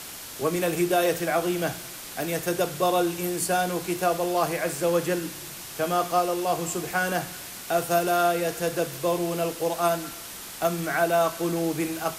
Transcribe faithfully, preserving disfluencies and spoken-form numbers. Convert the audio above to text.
ومن الهداية العظيمة أن يتدبر الإنسان كتاب الله عز وجل، كما قال الله سبحانه: أفلا يتدبرون القرآن أم على قلوب